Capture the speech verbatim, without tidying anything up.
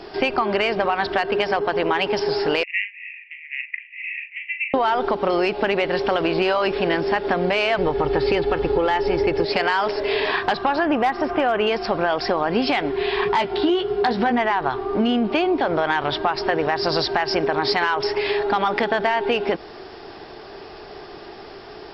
Té Congrés de Bones Pràctiques al Patrimoni que se celebra visual coproduït per I V tres Televisió i finançat també amb aportacions particulars i institucionals. Es posa diverses teories sobre el seu origen. A qui es venerava? N'intenten donar resposta a diversos experts internacionals, com el catedràtic